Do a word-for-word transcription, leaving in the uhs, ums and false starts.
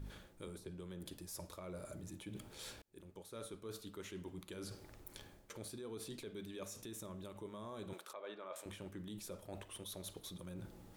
Euh, c'est le domaine qui était central à, à mes études. Et donc pour ça, ce poste, il cochait beaucoup de cases. Je considère aussi que la biodiversité, c'est un bien commun, et donc travailler dans la fonction publique, ça prend tout son sens pour ce domaine.